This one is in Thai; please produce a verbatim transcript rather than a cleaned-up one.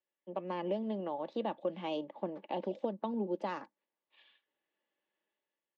ตำนานเรื่องหนึ่งเนาะที่แบบคนไทยคนเอ่อทุกคนต้องรู้จัก